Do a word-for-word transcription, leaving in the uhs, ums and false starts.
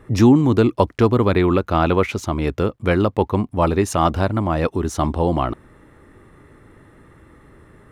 June മുതൽ October വരെയുള്ള കാലവർഷ സമയത്ത് വെള്ളപ്പൊക്കം വളരെ സാധാരണമായ ഒരു സംഭവമാണ്.